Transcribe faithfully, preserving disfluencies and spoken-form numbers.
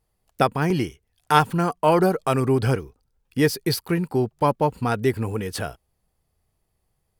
तपाईँले आफ्ना अर्डर अनुरोधहरू यस स्क्रिनको पपअपमा देख्नुहुनेछ।